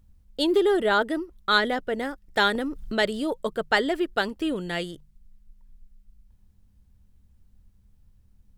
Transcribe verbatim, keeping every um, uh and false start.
ఇందులో రాగం, ఆలాపన, తానం మరియు ఒక పల్లవి పంక్తి ఉన్నాయి.